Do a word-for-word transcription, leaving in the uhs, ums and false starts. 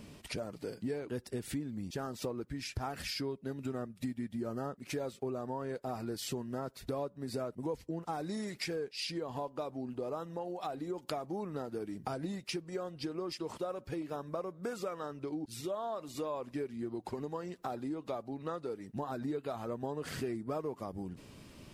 کرده. یه قطعه فیلمی چند سال پیش پخش شد، نمیدونم دیدید یا نه، یکی از علمای اهل سنت داد میزد میگفت اون علی که شیعه ها قبول دارن ما او علی رو قبول نداریم. علی که بیان جلوش دختر پیغمبر رو بزنند و او زار زار گریه بکنه ما این علی رو قبول نداریم. ما علی قهرمان خیبر رو قبول